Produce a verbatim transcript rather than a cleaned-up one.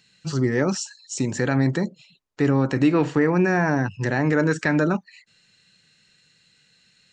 sus videos, sinceramente, pero te digo, fue una gran, gran escándalo